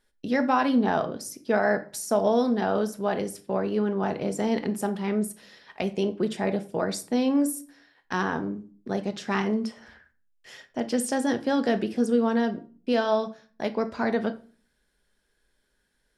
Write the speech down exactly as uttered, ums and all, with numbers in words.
Your body knows, your soul knows what is for you and what isn't, and sometimes I think we try to force things, um, like a trend that just doesn't feel good because we wanna feel like we're part of a